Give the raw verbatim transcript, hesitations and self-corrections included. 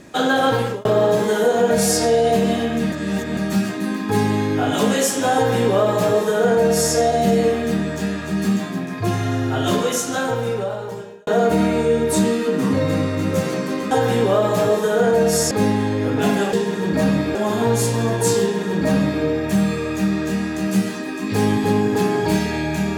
I love you all the same. I'll always love you all the same. I'll always love you, I will love you too. Love you all the same. Remember once more too.